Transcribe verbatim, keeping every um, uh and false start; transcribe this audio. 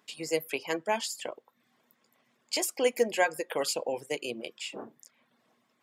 using freehand brush stroke. Just click and drag the cursor over the image.